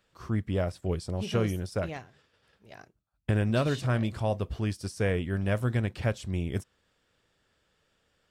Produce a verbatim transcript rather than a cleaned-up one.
creepy ass voice, and I'll he show goes, you in a sec. Yeah, yeah. And another time he called the police to say, "You're never gonna catch me." It's